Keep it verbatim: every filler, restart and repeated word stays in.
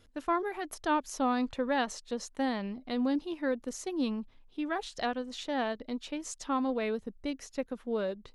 The farmer had stopped sawing to rest just then, and when he heard the singing, he rushed out of the shed and chased Tom away with a big stick of wood.